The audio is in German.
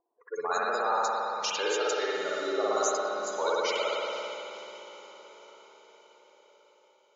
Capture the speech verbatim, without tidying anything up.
Gemeinderat und stellvertretender Bürgermeister in Freudenstadt.